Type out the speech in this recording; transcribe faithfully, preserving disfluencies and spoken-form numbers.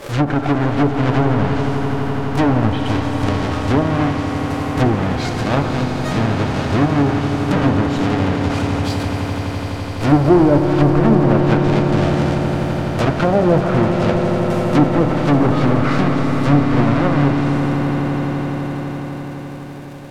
Вы такой любопытный роман, полностью вдохновленный, полный страха, неудовлетворения и недостоверности. Любое отступление от этого — роковая ошибка, и тот, кто ее совершит, непременно